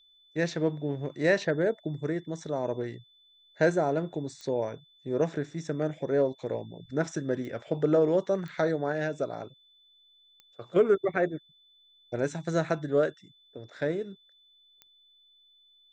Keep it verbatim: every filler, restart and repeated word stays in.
يا شباب جمهور... يا شباب جمهورية مصر العربية، هذا علمكم الصاعد يرفرف فيه سماع الحرية والكرامة، بنفس المليئة بحب الله والوطن حيوا معايا هذا العلم. فكل الواحد، أنا لسه حافظها لحد دلوقتي، أنت متخيل؟